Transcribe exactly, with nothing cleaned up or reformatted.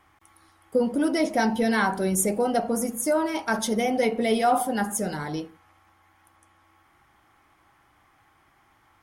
Conclude il campionato in seconda posizione accedendo ai play-off nazionali.